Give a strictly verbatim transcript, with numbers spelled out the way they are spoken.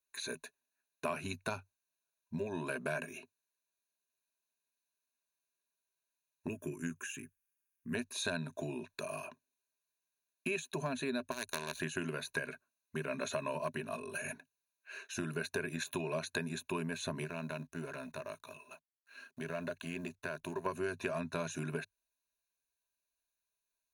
Kset, tahita, mulleberg. Luku yksi. Metsän kultaa. Istuhan siinä paikallasi, Sylvester, Miranda sanoo apinalleen. Sylvester istuu lasten istuimessa Mirandan pyörän tarakalla. Miranda kiinnittää turvavyöt ja antaa Sylvester